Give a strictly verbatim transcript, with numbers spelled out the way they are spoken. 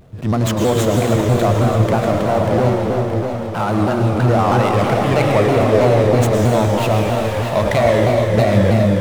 Settimane scorse anche la puntata dedicata proprio al nucleare, da capire qual è questa minaccia. Ok, bene.